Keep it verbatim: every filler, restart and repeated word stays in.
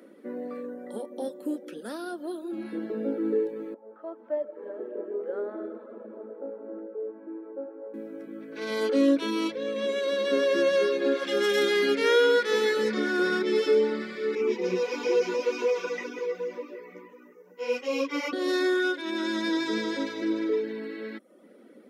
O oku plavom ko vetar dan.